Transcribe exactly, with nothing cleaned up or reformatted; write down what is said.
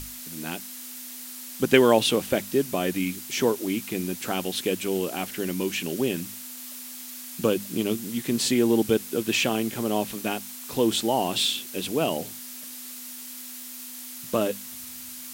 in that. But they were also affected by the short week and the travel schedule after an emotional win. But, you know, you can see a little bit of the shine coming off of that close loss as well. But